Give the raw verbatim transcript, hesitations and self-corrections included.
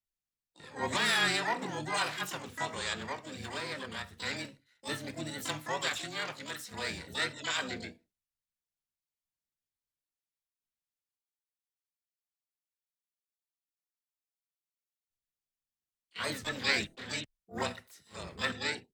والله هي برضه الموضوع على حسب الفضا، يعني برضه الهواية لمّا هتتعمل لازم يكون الإنسان فاضي عشان يعرف يمارس هواية، زي الجماعة اللي بي عايز بال رايق، وقت، آه، بال رايق.